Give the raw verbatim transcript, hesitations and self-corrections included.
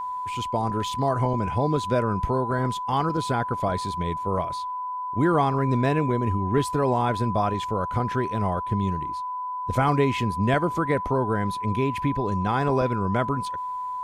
First Responders, Smart Home, and Homeless Veteran programs honor the sacrifices made for us. We're honoring the men and women who risk their lives and bodies for our country and our communities. The Foundation's Never Forget programs engage people in nine eleven remembrance